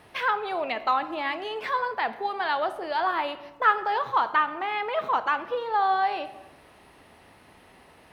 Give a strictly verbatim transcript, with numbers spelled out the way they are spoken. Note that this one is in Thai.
ทำอยู่เนี่ยตอนเนี้ยงิ่งเข้าตั้งแต่พูดมาแล้วว่าซื้ออะไรตังค์เตยก็ขอตังค์แม่ไม่ได้ขอตังค์พี่เลย